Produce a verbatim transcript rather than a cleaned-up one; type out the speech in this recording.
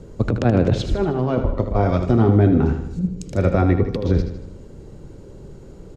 Vaikka päivätessä. Tänään on haipakka päivä, tänään mennään. Vedetään niinku tosista.